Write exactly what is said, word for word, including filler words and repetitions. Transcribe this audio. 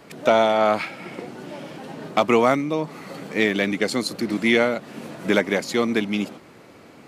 Está aprobando eh, la indicación sustitutiva de la creación del Ministerio